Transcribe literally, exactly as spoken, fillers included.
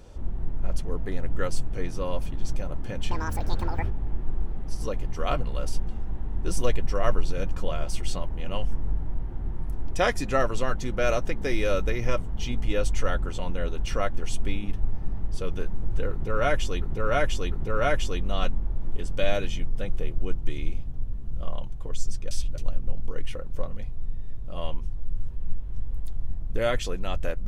That's where being aggressive pays off. You just kind of pinch him off so he can't come over. This is like a driving lesson. This is like a driver's ed class or something, you know. Taxi drivers aren't too bad. I think they uh, they have G P S trackers on there that track their speed, so that they're they're actually they're actually they're actually not as bad as you'd think they would be. Um, of course, this guy slammed on brakes right in front of me. Um, they're actually not that bad.